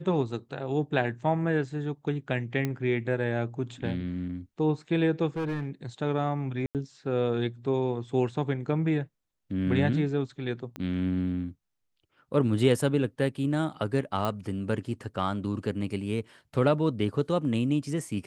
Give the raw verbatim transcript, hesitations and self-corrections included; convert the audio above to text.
तो हो सकता है वो प्लेटफॉर्म में, जैसे जो कोई कंटेंट क्रिएटर है या कुछ है, हम्म। तो उसके लिए तो फिर इंस्टाग्राम रील्स एक तो सोर्स ऑफ इनकम भी है। बढ़िया हम्म। चीज़ है उसके लिए तो। हम्म। और मुझे ऐसा भी लगता है कि ना, अगर आप दिन भर की थकान दूर करने के लिए थोड़ा बहुत देखो, तो आप नई नई चीज़ें सीख